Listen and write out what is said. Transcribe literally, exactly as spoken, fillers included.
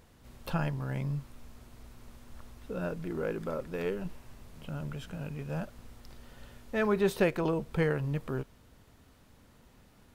time ring. So that'd be right about there. So I'm just going to do that. And we just take a little pair of nippers